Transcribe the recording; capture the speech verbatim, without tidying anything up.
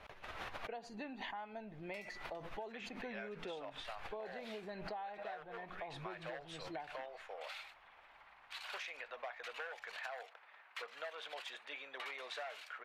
President Hammond makes a political U-turn, purging his entire cabinet of big business lackeys. Pushing at the back of the boat can help, but not as much as digging the wheels out.